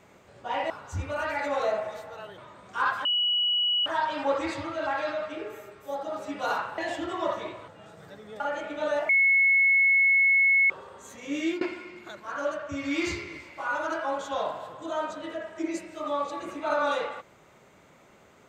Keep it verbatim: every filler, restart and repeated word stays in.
বাইরে সিপারা কাকে বলে আর এই মথি শুরুতে লাগাইলো কি প্রথম সিপারা এটা শুধু মথি তাকে কি বলে সি মানে হলো ত্রিশ পারা মানে অংশ কুরআন শরীফের ত্রিশতম অংশকে সিপারা বলে